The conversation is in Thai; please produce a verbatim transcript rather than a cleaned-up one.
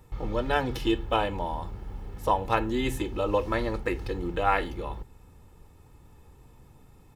ผมก็นั่งคิดไปหมอสองพันยี่สิบแล้วรถแม่งยังติดกันอยู่ได้อีกเหรอ